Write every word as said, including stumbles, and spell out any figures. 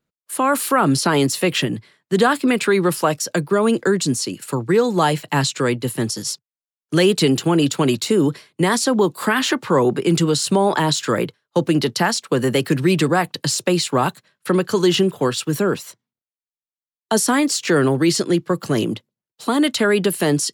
Far from science fiction, the documentary reflects a growing urgency for real-life asteroid defenses. Late in twenty twenty-two, NASA will crash a probe into a small asteroid, hoping to test whether they could redirect a space rock from a collision course with Earth. A science journal recently proclaimed, "Planetary defense